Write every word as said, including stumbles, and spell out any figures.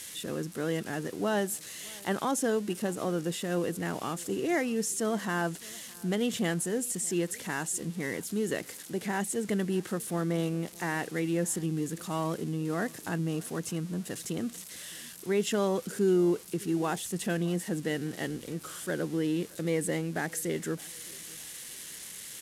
The show is brilliant as it was. And also because although the show is now off the air, you still have many chances to see its cast and hear its music. The cast is going to be performing at Radio City Music Hall in New York on May fourteenth and fifteenth. Rachel, who, if you watch the Tonys, has been an incredibly amazing backstage reporter.